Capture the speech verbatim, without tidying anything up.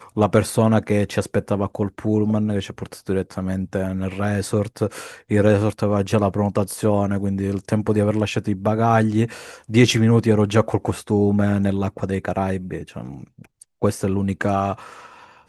la persona che ci aspettava col pullman che ci ha portato direttamente nel resort. Il resort aveva già la prenotazione, quindi il tempo di aver lasciato i bagagli, dieci minuti ero già col costume nell'acqua dei Caraibi. Cioè, questa è l'unica